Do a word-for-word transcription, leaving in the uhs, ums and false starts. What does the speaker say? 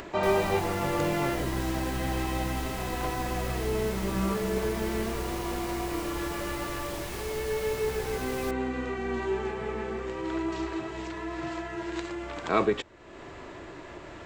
I'll be